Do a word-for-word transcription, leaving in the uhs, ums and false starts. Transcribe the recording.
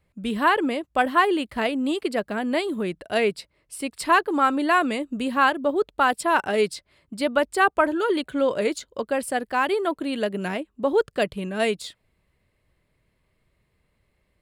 बिहारमे पढ़ाइ लिखाइ नीक जकाँ नहि होइत अछि, शिक्षाक मामिलामे बिहार बहुत पाछा अछि, जे बच्चा पढ़लो लिखलो अछि ओकर सरकारी नौकरी लगनाय बहुत कठिन अछि।